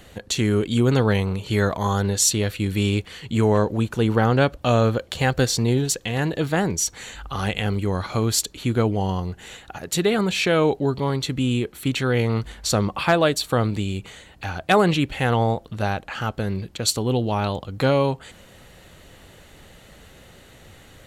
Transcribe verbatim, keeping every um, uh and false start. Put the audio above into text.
to You in the Ring here on C F U V, your weekly roundup of campus news and events. I am your host, Hugo Wong. Uh, today on the show, we're going to be featuring some highlights from the uh, L N G panel that happened just a little while ago.